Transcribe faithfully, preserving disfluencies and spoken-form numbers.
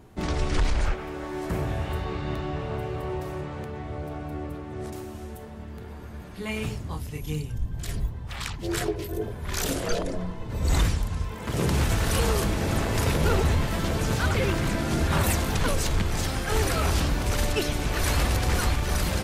Play of the game.